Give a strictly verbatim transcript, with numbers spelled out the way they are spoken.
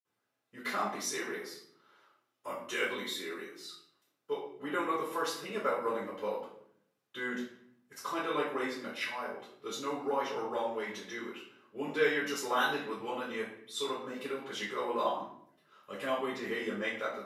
You can't be serious. I'm deadly serious. But we don't know the first thing about running a pub. Dude, it's kind of like raising a child. There's no right or wrong way to do it. One day you're just landed with one and you sort of make it up as you go along. I can't wait to hear you make that